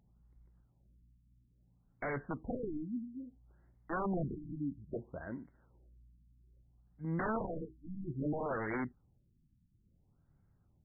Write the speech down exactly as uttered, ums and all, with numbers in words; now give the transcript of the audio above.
I suppose Elmwood's defense, no, he's worried